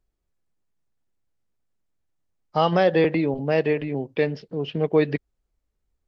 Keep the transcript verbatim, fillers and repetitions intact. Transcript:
हाँ मैं रेडी हूँ, मैं रेडी हूँ, टेंस उसमें कोई